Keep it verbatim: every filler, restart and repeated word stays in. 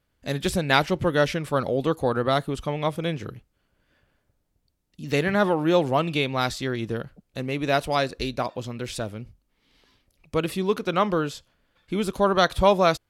And it's just a natural progression for an older quarterback who was coming off an injury. They didn't have a real run game last year either, and maybe that's why his A DOT was under seven. But if you look at the numbers, he was a quarterback twelve last